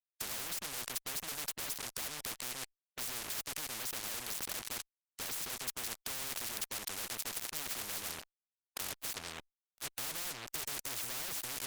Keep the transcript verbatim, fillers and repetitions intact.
Ich weiß,